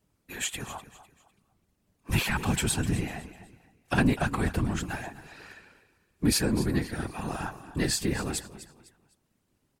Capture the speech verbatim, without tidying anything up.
Ešte ho. Nechápal, čo sa deje. Ani ako je to možné. Myseľ mu vynechávala, nestíhala.